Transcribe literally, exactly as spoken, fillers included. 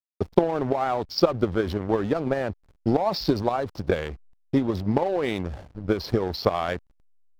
the Thornwild subdivision, where a young man lost his life today. He was mowing this hillside,